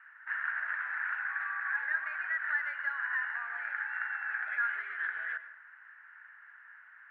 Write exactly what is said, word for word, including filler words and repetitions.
You know, maybe that's why they don't have all eight. It's not big enough.